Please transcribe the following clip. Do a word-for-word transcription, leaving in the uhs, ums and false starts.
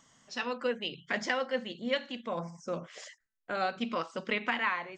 Facciamo così, facciamo così. Io ti posso, eh, ti posso preparare